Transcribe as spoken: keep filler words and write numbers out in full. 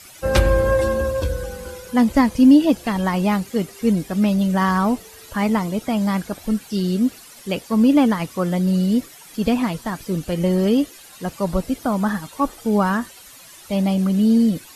หลังจากที่มีเหตุการณ์หลายอย่างเกิดขึ้นกับแม่หญิงลาวภายหลังได้แต่งงานกับคนจีนและก็มีหลายๆกรณีที่ได้หายสาบสูญไปเลยแล้วก็บ่ติดต่อมาหาครอบครัวแต่ในมื้อนี้